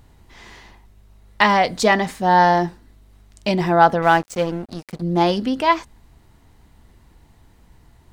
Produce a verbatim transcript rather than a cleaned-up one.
Uh, Jennifer, in her other writing, you could maybe guess.